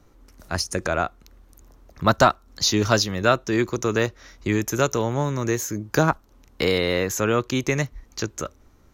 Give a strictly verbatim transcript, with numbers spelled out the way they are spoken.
明日からまた週始めだということで憂鬱だと思うのですが、えー、それを聞いてね、ちょっと